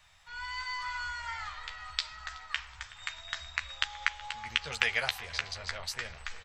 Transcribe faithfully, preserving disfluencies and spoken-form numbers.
Gritos de gracias en San Sebastián.